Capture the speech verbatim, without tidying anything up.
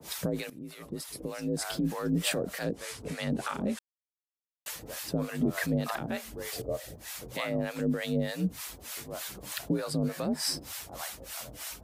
probably going to be easier just to learn this keyboard shortcut, Command I. So I'm going to do Command I, and I'm going to bring in Wheels on the Bus.